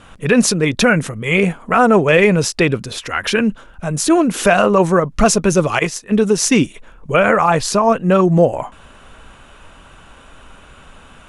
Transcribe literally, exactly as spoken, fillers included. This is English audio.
It instantly turned from me, ran away in a state of distraction, and soon fell over a precipice of ice into the sea, where I saw it no more.